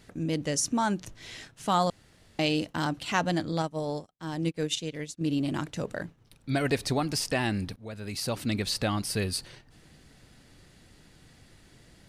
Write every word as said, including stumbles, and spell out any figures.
mid this month, followed by a cabinet-level uh, negotiators meeting in October. Meredith, to understand whether the softening of stances